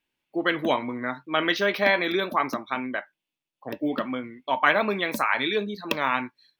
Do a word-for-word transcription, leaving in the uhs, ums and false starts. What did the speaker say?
กูเป็นห่วงมึงนะมันไม่ใช่แค่ในเรื่องความสัมพันธ์แบบของกูกับมึงต่อไปถ้ามึงยังสายในเรื่องที่ทำงาน